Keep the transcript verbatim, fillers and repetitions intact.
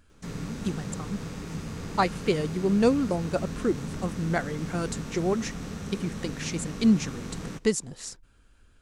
he went on. I fear you will no longer approve of marrying her to George, if you think she's an injury to the business.